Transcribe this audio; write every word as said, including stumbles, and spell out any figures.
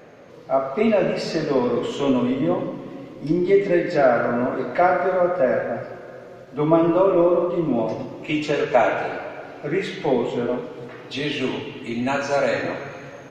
Appena disse loro «sono io», indietreggiarono e caddero a terra. Domandò loro di nuovo: «Chi cercate?» Risposero: «Gesù, il Nazareno».